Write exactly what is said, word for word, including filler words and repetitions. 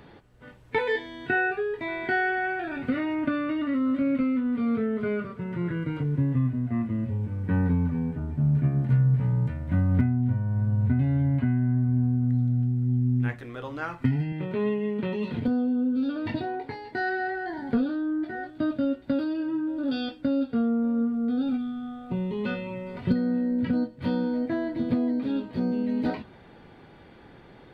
Neck and middle now.